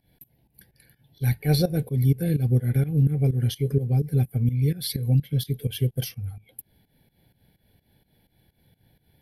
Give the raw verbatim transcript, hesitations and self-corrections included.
La casa d'acollida elaborarà una valoració global de la família segons la situació personal.